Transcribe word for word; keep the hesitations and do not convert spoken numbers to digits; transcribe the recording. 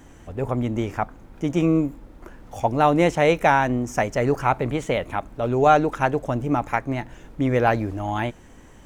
ด้วยความยินดีครับจริงๆของเราเนี่ยใช้การใส่ใจลูกค้าเป็นพิเศษครับเรารู้ว่าลูกค้าทุกคนที่มาพักเนี่ยมีเวลาอยู่น้อย